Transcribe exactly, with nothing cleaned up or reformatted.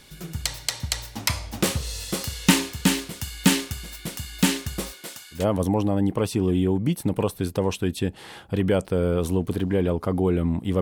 Да, возможно, она не просила ее убить, но просто из-за того, что эти ребята злоупотребляли алкоголем и